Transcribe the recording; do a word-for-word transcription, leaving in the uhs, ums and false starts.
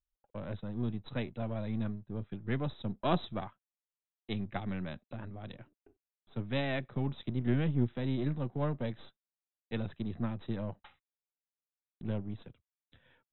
Og altså ud af de tre, der var der en af dem, det var Phil Rivers, som også var en gammel mand, da han var der. Så hvad er Colts? Skal de blive med at hive fat i ældre quarterbacks? Eller skal de snart til at lave reset?